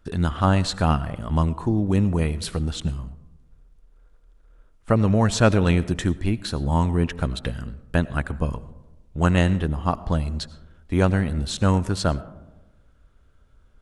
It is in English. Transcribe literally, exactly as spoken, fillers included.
in the high sky among cool wind waves from the snow. From the more southerly of the two peaks, a long ridge comes down, bent like a bow, one end in the hot plains, the other in the snow of the summit.